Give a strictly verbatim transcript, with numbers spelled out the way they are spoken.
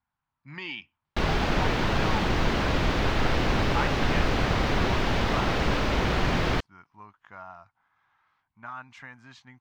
Me. I get that look uh, non-transitioning